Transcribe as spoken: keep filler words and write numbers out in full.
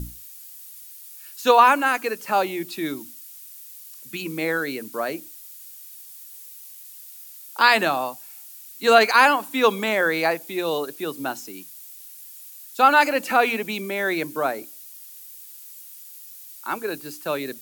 So I'm not going to tell you to be merry and bright. I know. You're like, I don't feel merry. I feel, it feels messy. So I'm not going to tell you to be merry and bright. I'm going to just tell you to